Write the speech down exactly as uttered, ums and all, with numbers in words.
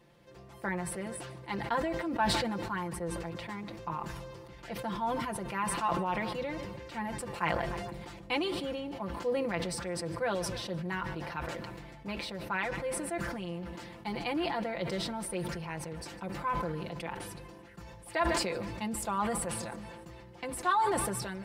furnaces, and other combustion appliances are turned off. If the home has a gas hot water heater, turn it to pilot. Any heating or cooling registers or grills should not be covered. Make sure fireplaces are clean and any other additional safety hazards are properly addressed. Step two, install the system. Installing the system